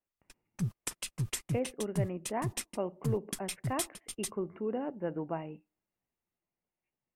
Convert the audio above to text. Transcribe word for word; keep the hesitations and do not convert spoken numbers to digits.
És organitzat pel Club Escacs i Cultura de Dubai.